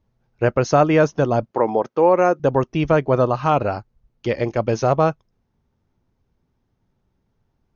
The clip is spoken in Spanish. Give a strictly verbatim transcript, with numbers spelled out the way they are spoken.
represalias de la promotora deportiva Guadalajara, que encabezaba